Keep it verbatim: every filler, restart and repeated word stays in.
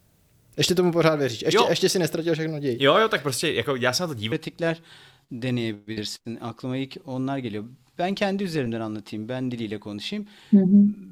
Ještě tomu pořád věříš. Ještě, ještě si nestratil všechno naději. Jo, jo, tak prostě jako já se na to dívám. Pratikler deneyebilirsin. Aklıma ilk onlar geliyor. Ben kendi üzerimden anlatayım. Ben diliyle konuşayım. Hı hı.